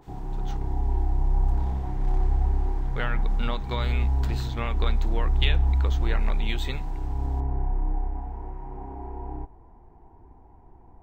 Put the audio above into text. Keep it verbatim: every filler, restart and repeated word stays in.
That's true. We are not going, this is not going to work yet because we are not using